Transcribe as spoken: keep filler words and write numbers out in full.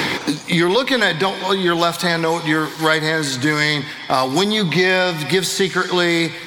You're looking at, don't let your left hand know what your right hand is doing. Uh, when you give, give secretly.